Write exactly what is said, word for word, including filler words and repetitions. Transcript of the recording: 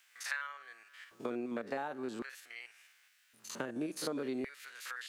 town, and when my dad was with me, I'd meet somebody new for the first